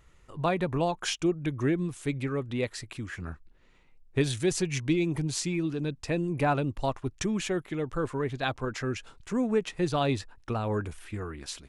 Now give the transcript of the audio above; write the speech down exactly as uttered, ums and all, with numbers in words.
By the block stood the grim figure of the executioner, his visage being concealed in a ten-gallon pot with two circular perforated apertures through which his eyes glowered furiously.